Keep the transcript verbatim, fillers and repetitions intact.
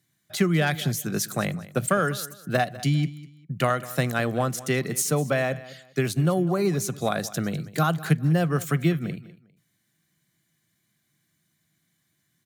Two reactions to this claim. The first, that deep, dark thing I once did, it's so bad, there's no way this applies to me. God could never forgive me.